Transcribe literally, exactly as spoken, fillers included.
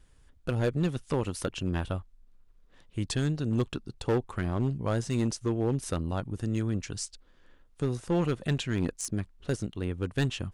But I have never thought of such a matter." He turned and looked at the tall crown rising into the warm sunlight with a new interest, for the thought of entering it smacked pleasantly of adventure.